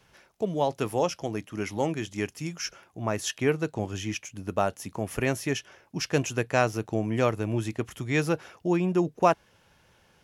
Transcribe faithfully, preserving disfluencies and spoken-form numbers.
Como o Alta Voz, com leituras longas de artigos, o Mais Esquerda, com registros de debates e conferências, os Cantos da Casa, com o melhor da música portuguesa, ou ainda o quatro